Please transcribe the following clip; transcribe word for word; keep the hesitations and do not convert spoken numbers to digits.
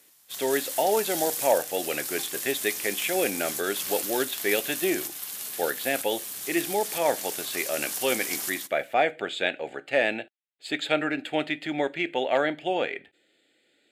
Stories always are more powerful when a good statistic can show in numbers what words fail to do. For example, it is more powerful to say unemployment increased by five percent over ten, six hundred twenty-two more people are employed.